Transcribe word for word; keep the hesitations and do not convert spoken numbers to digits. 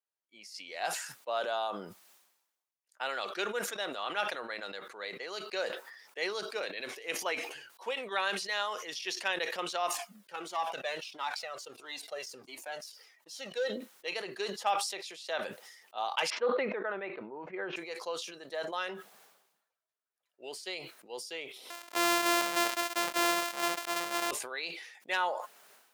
E C F. But um, I don't know. Good win for them, though. I'm not going to rain on their parade. They look good. They look good. And if, if like, Quentin Grimes now is just kind of comes off comes off the bench, knocks down some threes, plays some defense, it's a good – they got a good top six or seven. Uh, I still think they're going to make a move here as we get closer to the deadline. We'll see. We'll see. Three. Now,